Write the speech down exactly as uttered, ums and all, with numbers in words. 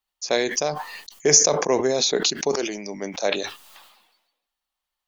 Saeta, esta provee a su equipo de la indumentaria.